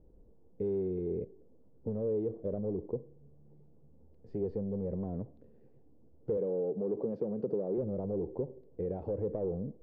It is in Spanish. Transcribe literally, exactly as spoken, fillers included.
Eh, uno de ellos era Molusco, sigue siendo mi hermano, pero Molusco en ese momento todavía no era Molusco, era Jorge Pavón,